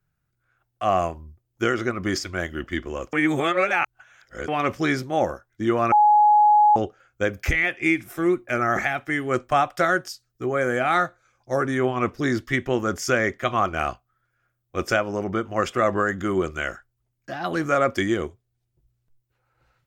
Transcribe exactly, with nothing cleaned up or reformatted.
Um, there's going to be some angry people out there. You want to, right? You want to please more. Do you want to that can't eat fruit and are happy with Pop-Tarts the way they are? Or do you want to please people that say, come on now, let's have a little bit more strawberry goo in there? I'll leave that up to you.